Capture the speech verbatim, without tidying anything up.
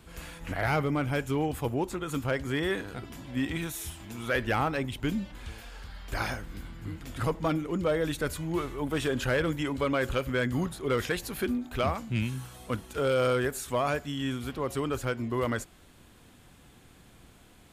Naja, wenn man halt so verwurzelt ist in Falkensee, wie ich es seit Jahren eigentlich bin, da kommt man unweigerlich dazu, irgendwelche Entscheidungen, die irgendwann mal getroffen werden, gut oder schlecht zu finden, klar. Mhm. Und äh, jetzt war halt die Situation, dass halt ein Bürgermeister